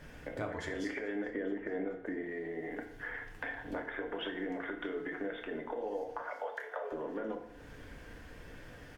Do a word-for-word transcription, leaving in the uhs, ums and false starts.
Κάπως η, αλήθεια είναι, η αλήθεια είναι ότι εντάξει, όπως έχει δημορφωθεί το διεθνές σκηνικό, από ό,τι ήταν δεδομένο,